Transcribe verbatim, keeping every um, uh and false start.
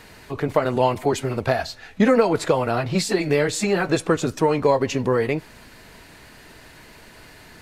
confronted law enforcement in the past. You don't know what's going on. He's sitting there, seeing how this person's throwing garbage and berating.